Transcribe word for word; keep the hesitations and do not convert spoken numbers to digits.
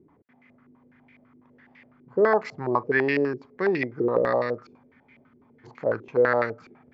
как смотреть, поиграть, скачать